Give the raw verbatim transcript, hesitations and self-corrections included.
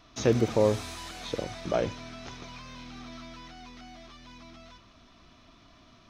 said before. So bye.